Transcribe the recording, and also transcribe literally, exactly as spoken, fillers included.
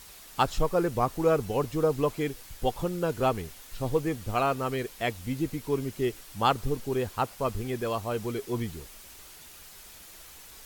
আজ সকালে বাঁকুড়ার বড়জোড়া ব্লকের পখন্না গ্রামে সহদেব ধাড়া নামের এক বিজেপি কর্মীকে মারধর করে হাত পা ভেঙে দেওয়া হয় বলে অভিযোগ।